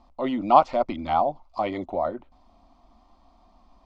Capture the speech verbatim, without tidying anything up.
"Are you not happy now?" I inquired.